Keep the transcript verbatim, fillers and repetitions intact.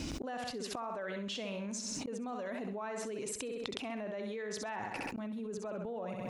left his father in chains. His mother had wisely escaped to Canada years back when he was but a boy.